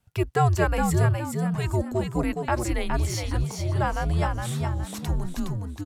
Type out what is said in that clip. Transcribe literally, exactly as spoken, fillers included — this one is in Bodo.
겟다운 जानायजों फैगौ क'र्परेट आरजिनायनि सिजनखौ लानानै आं सुथु मोनदों।